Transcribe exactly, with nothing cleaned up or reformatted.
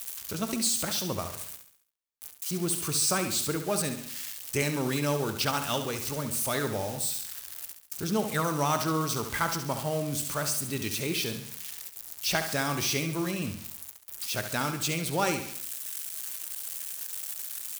There's nothing special about it. He was precise, but it wasn't Dan Marino or John Elway throwing fireballs. There's no Aaron Rodgers or Patrick Mahomes prestidigitation. Check down to Shane Vereen. Check down to James White.